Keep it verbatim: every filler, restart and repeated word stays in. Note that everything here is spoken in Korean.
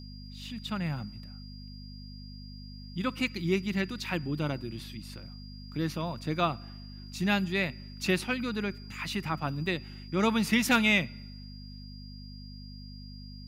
실천해야 합니다. 이렇게 얘기를 해도 잘 못 알아들을 수 있어요. 그래서 제가 지난주에 제 설교들을 다시 다 봤는데, 여러분 세상에